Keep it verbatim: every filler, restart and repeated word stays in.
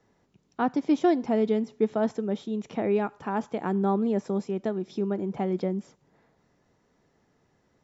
artificial intelligence refers to machines carrying out tasks that are normally associated with human intelligence